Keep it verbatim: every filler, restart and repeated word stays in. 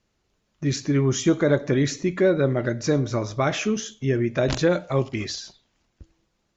Distribució característica de magatzems als baixos i habitatge al pis.